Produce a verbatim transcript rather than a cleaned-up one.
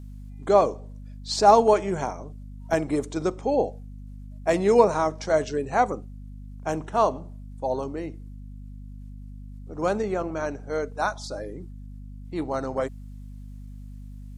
Go, sell what you have and give to the poor, and you will have treasure in heaven. And come, follow me." But when the young man heard that saying, he went away